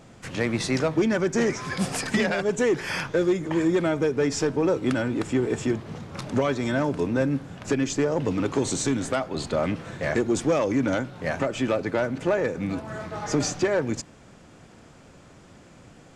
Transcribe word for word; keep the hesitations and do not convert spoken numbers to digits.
J V C though? We never did. we yeah. never did. Uh, we, we, you know, they, they said, well, look, you know, if you if you're writing an album, then finish the album. And of course, as soon as that was done, yeah. it was, well, you know, yeah. perhaps you'd like to go out and play it. And so we said, yeah. We